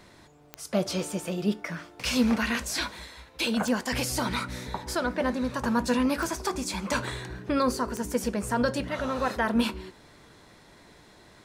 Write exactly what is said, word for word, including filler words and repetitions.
Specie se sei ricco. Che imbarazzo. Che idiota che sono. Sono appena diventata maggiorenne. Cosa sto dicendo? Non so cosa stessi pensando. Ti prego non guardarmi.